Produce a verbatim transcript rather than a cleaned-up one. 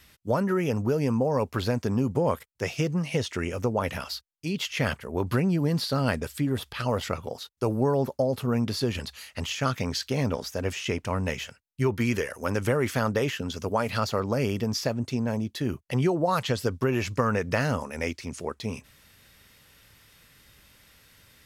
Wondery and William Morrow present the new book, The Hidden History of the White House. Each chapter will bring you inside the fierce power struggles, the world-altering decisions, and shocking scandals that have shaped our nation. You'll be there when the very foundations of the White House are laid in seventeen ninety-two, and you'll watch as the British burn it down in eighteen fourteen.